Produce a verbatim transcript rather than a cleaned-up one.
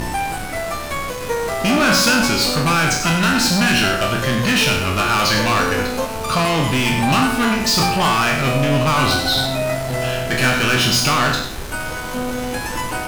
U S Census provides a nice measure of the condition of the housing market, called the monthly supply of new houses. The calculation starts